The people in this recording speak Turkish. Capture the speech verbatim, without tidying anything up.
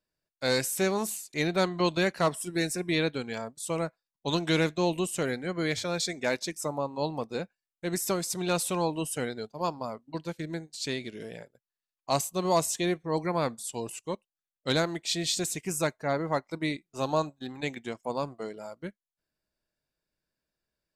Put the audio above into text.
Ee, Stevens yeniden bir odaya kapsül benzeri bir yere dönüyor abi. Sonra onun görevde olduğu söyleniyor. Böyle yaşanan şeyin gerçek zamanlı olmadığı ve bir sim- simülasyon olduğu söyleniyor. Tamam mı abi? Burada filmin şeye giriyor yani. Aslında bu askeri bir program abi, source code. Ölen bir kişi işte sekiz dakika abi farklı bir zaman dilimine gidiyor falan böyle abi.